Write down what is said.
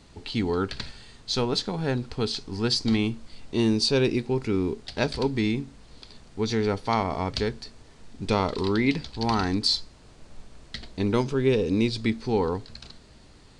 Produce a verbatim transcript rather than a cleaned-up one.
keyword. So let's go ahead and put list me and set it equal to F O B, which is a file object, dot read lines, and don't forget it needs to be plural.